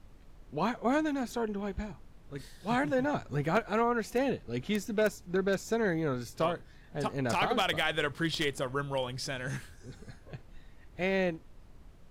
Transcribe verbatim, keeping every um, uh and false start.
Why why are they not starting Dwight Powell? Like, why are they not? Like, I, I don't understand it. Like, he's the best, their best center, you know, to start. Well, and, and talk about spot. a guy that appreciates a rim rolling center. And